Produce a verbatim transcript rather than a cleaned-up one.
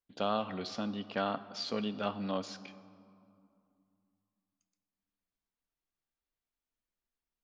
Plus tard, le syndicat Solidarnosc.